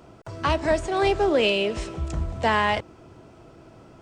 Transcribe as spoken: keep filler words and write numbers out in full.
I personally believe that